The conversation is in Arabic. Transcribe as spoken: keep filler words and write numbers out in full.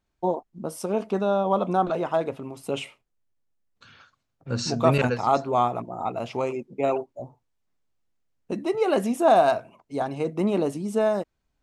اه بس غير كده ولا بنعمل اي حاجه في المستشفى. بس الدنيا مكافحه لذيذة. عدوى على على شويه جو. الدنيا لذيذه. يعني هي الدنيا لذيذه